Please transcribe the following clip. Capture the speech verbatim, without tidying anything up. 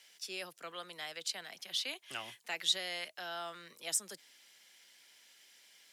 tie jeho problémy najväčšie a najťažšie. No. Takže um, ja som to